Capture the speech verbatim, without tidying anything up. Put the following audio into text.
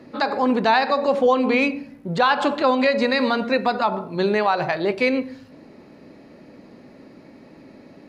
तक उन विधायकों को फोन भी जा चुके होंगे जिन्हें मंत्री पद अब मिलने वाला है, लेकिन